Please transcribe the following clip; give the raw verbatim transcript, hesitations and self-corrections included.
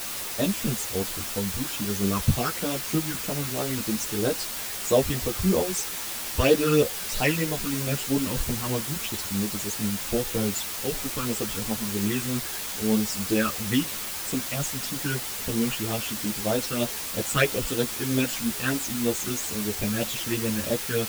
Entrance Outfit von Bushi, also La Parka Tribute kann man sagen, mit dem Skelett. Sah auf jeden Fall cool aus. Beide Teilnehmer von diesem Match wurden auch von Hamaguchi trainiert, das ist mir im Vorfeld aufgefallen, das habe ich auch nochmal gelesen. Und der Weg zum ersten Titel von Yoshihashi geht weiter. Er zeigt auch direkt im Match, wie ernst ihm das ist. Also vermehrte Schläge in der Ecke,